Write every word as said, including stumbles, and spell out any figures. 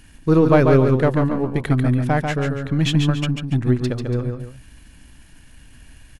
Little by little, the government will become manufacturer, commission merchant, and retail dealer.